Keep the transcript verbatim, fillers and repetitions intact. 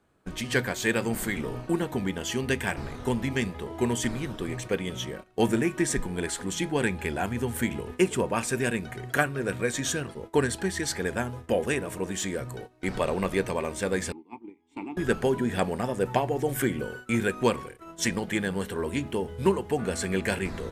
Salchicha casera Don Filo, una combinación de carne, condimento, conocimiento y experiencia. O deleítese con el exclusivo arenque Lami Don Filo, hecho a base de arenque, carne de res y cerdo, con especias que le dan poder afrodisíaco. Y para una dieta balanceada y saludable, salami de pollo y jamonada de pavo Don Filo. Y recuerde, si no tiene nuestro loguito, no lo pongas en el carrito.